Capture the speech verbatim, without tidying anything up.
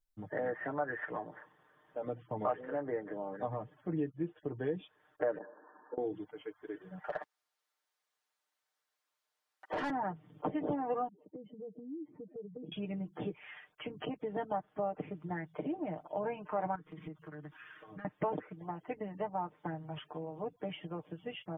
Ee, Səməd İslamov. Səməd İslamov. Partiyadan birinci müavini. Aha, sıfır yeddi sıfır beş. Bəli. Oldu, teşekkür ederim. Ha, siz onu sıfır beş yirmi iki. Çünkü bize matbuat hizmeti, oraya informasiyası burada. Matbuat hizmeti bizde vaxtdan məşğul olur. beş yüz otuz üç